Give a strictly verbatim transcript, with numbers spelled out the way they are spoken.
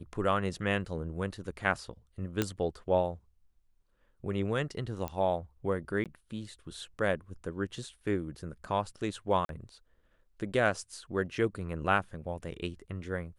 He put on his mantle and went to the castle, invisible to all. When he went into the hall, where a great feast was spread with the richest foods and the costliest wines, the guests were joking and laughing while they ate and drank.